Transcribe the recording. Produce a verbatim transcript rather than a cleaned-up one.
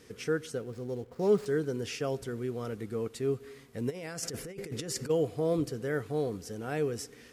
a church that was a little closer than the shelter we wanted to go to, and they asked if they could just go home to their homes. And I was